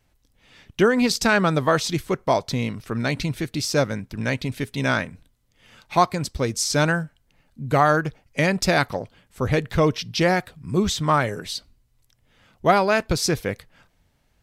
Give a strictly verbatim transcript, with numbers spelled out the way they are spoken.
During his time on the varsity football team from nineteen fifty-seven through nineteen fifty-nine, Hawkins played center, guard, and tackle for head coach Jack Moose Myers. While at Pacific,